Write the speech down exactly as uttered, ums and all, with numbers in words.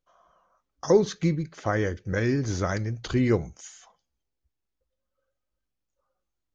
Ausgiebig feiert Mel seinen Triumph.